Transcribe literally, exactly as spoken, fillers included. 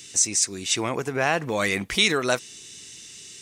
See, sweet, she went with the bad boy, and Peter left